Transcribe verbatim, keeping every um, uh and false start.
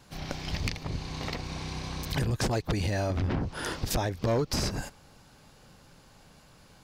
It looks like we have five boats.